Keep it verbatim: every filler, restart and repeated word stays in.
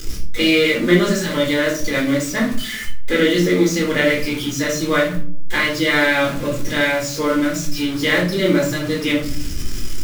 eh, menos desarrolladas que la nuestra, pero yo estoy muy segura de que quizás igual haya otras formas que ya tienen bastante tiempo